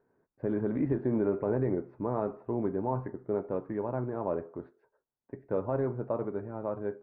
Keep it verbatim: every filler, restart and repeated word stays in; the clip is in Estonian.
sellisel viisil sündinud planeeringud, majad, ruumid ja maastikud kõnetavad kõige paremini avalikkust, tekitavad harjumuse tarbida head arhitektuuri